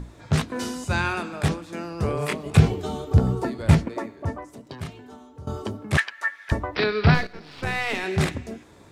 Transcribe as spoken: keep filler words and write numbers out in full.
Sound of the ocean roll. You better believe it. It's like the sand